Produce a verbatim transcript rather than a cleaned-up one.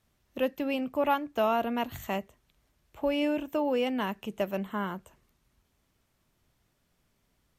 Rydw i'n gwrando ar y merched. Pwy yw'r ddwy yna gyda fy nhad?